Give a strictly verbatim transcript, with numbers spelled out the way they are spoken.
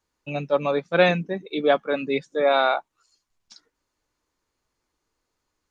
un entorno diferente y aprendiste a,